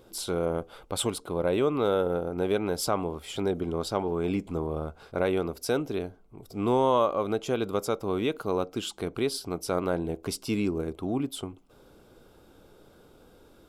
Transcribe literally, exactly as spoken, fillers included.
с Посольского района, наверное, самого фешенебельного, самого элитного района в центре. Но в начале двадцатого века латышская пресса национальная костерила эту улицу.